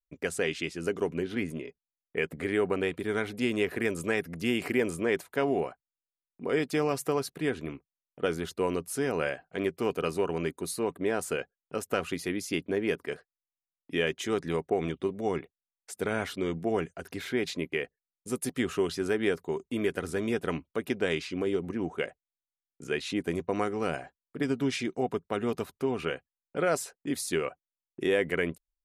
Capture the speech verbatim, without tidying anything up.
касающиеся загробной жизни. Это грёбаное перерождение хрен знает где и хрен знает в кого. Мое тело осталось прежним, разве что оно целое, а не тот разорванный кусок мяса, оставшийся висеть на ветках. Я отчетливо помню ту боль, страшную боль от кишечника, зацепившегося за ветку и метр за метром покидающий мое брюхо. Защита не помогла, предыдущий опыт полетов тоже. Раз — и все. Я гарантирую